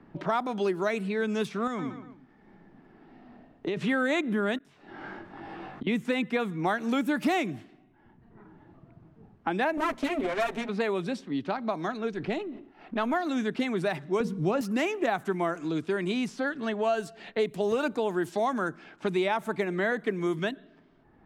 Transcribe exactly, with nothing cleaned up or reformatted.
probably right here in this room. If you're ignorant, you think of Martin Luther King. And that not King. A lot of people say, well, is this, are you talking about Martin Luther King? Now, Martin Luther King was, was, was named after Martin Luther, and he certainly was a political reformer for the African American movement.